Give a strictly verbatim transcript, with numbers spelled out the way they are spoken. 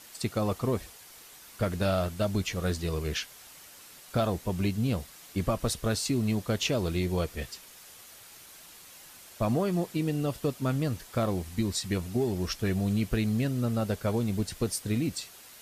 стекала кровь, когда добычу разделываешь. Карл побледнел, и папа спросил, не укачало ли его опять. По-моему, именно в тот момент Карл вбил себе в голову, что ему непременно надо кого-нибудь подстрелить,